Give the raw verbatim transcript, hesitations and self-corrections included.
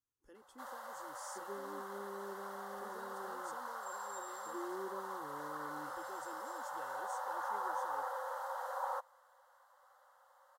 Penny two thousand seven, somewhere around in there, because in those days, as she was like,